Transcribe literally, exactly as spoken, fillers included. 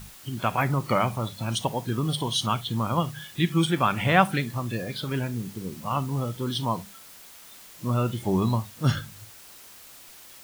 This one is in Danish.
der er bare ikke noget at gøre for, så han står og bliver ved med at stå og snakke til mig. Han var, lige pludselig var en herreflink ham der, ikke? Så ville han jo, du ved, ah, nu havde, det var ligesom om, nu havde de fået mig.